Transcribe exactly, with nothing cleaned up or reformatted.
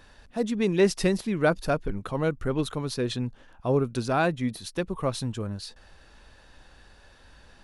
Had you been less tensely wrapped up in Comrade Preble's conversation, I would have desired you to step across and join us.